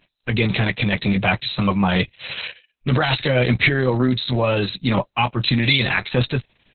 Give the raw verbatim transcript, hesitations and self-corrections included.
again, kind of connecting it back to some of my Nebraska Imperial roots was, you know, opportunity and access to